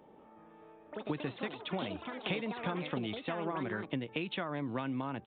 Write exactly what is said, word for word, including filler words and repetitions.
With the six twenty, cadence comes from the accelerometer in the H R M Run monitor.